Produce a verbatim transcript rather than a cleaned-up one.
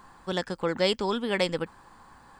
விலக்கு கொள்கை தோல்வியடைந்துவிட்டது.